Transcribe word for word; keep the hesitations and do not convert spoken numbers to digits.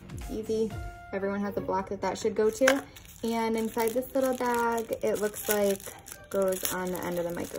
Easy. Everyone has a block that that should go to. And inside this little bag, it looks like goes on the end of the micro